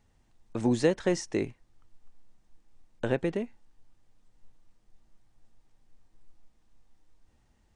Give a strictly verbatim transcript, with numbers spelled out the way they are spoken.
Vous êtes resté. Répétez.